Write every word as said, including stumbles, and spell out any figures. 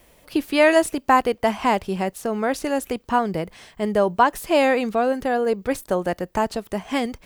He fearlessly patted the head he had so mercilessly pounded, and though Buck's hair involuntarily bristled at the touch of the hand,